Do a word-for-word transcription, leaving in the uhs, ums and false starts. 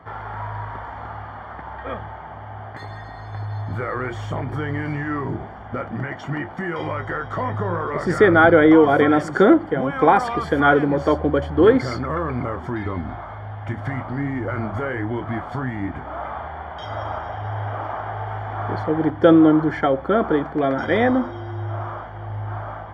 There is something in you that makes me feel like a conqueror. Esse cenário aí, o Arenas Khan, que é um clássico cenário do Mortal Kombat dois. Can earn their freedom. Defeat me and they will be freed. O pessoal gritando o nome do Shao Kahn para ele pular na arena.